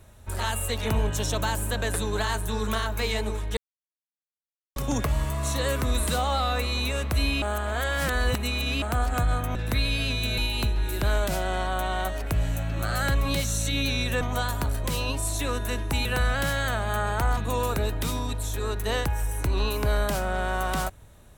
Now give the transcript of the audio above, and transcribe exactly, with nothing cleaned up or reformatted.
خستگیمون چشا بسته به زور از دور محوه نور پول چه روزایی و دیدم بیرم من یه شیر وقت نیست شده دیرم پر دود شده سینم